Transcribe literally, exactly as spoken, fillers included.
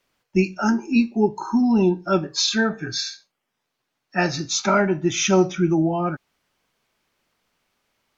the unequal cooling of its surface as it started to show through the water.